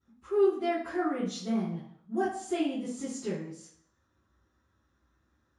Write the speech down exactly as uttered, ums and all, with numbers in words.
Prove their courage then. What say the sisters?